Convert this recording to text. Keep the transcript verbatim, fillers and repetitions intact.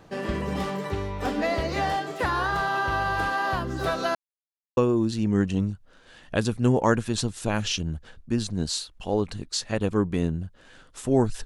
A million times I love. Clothes emerging, as if no artifice of fashion, business, politics had ever been. Forth